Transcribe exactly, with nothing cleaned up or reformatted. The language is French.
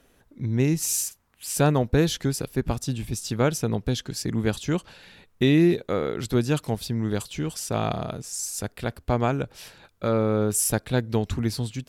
Mais ça n'empêche que ça fait partie du festival, ça n'empêche que c'est l'ouverture. Et euh, je dois dire qu'en film l'ouverture, ça, ça claque pas mal. Euh, ça claque dans tous les sens du